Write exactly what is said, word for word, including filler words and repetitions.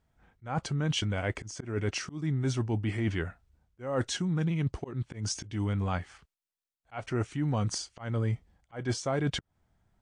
Not to mention that I consider it a truly miserable behavior. There are too many important things to do in life. After a few months, finally, I decided to